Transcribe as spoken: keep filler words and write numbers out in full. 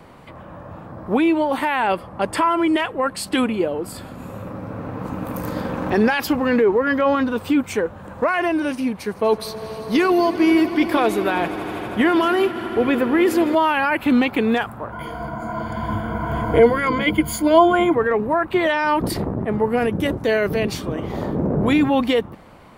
we will have Autonomy Network Studios. And that's what we're going to do. We're going to go into the future. Right into the future, folks. You will be because of that. Your money will be the reason why I can make a network. And we're going to make it slowly. We're going to work it out. And we're going to get there eventually. We will get there.